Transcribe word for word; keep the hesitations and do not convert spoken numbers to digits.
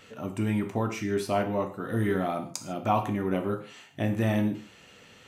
of doing your porch or your sidewalk or, or your uh, uh, balcony or whatever. And then